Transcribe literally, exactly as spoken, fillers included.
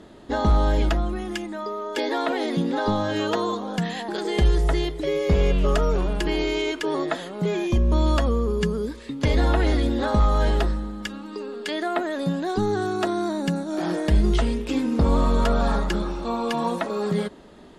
know you, they don't really know you. Cause you see people, people, people, they don't really know you, they don't really know. I've been drinking more alcohol for this.